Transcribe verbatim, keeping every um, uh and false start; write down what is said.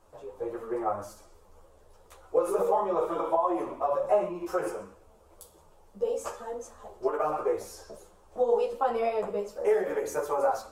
Thank you for being honest. What's the formula for the volume of any prism? Base times height. What about the base? Well, we have to find the area of the base first. Area of the base, that's what I was asking.